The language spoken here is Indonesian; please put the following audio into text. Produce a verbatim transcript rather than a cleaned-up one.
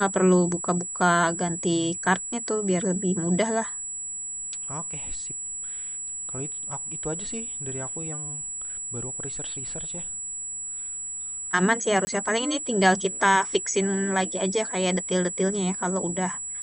nggak perlu buka-buka ganti kartnya tuh biar lebih mudah lah. Oke, sip. Kalau itu, itu aja sih dari aku yang baru aku research-research ya. Aman sih harusnya. Paling ini tinggal kita fixin lagi aja kayak detail-detailnya ya kalau udah